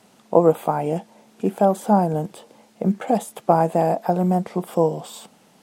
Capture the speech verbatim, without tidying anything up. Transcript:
or a fire, he fell silent, impressed by their elemental force.